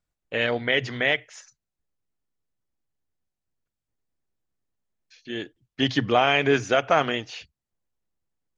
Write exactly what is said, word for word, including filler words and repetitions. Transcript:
É o Mad Max, Pe- Peaky Blinders, exatamente.